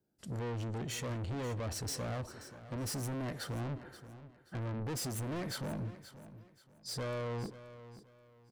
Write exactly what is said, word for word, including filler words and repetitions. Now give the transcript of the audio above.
version that it's showing here of S S L, and this is the next one, and then this is the next one. So